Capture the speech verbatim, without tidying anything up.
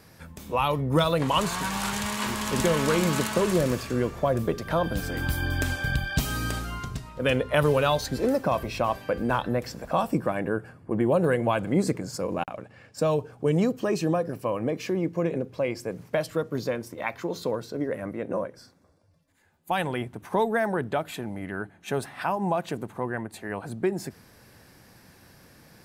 Loud growling monster is going to raise the program material quite a bit to compensate. And then everyone else who's in the coffee shop but not next to the coffee grinder would be wondering why the music is so loud. So when you place your microphone, make sure you put it in a place that best represents the actual source of your ambient noise. Finally, the program reduction meter shows how much of the program material has been